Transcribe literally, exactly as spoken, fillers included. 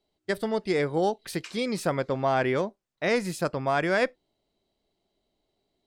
σκέφτομαι ότι εγώ ξεκίνησα με το Μάριο, έζησα το Μάριο, ε...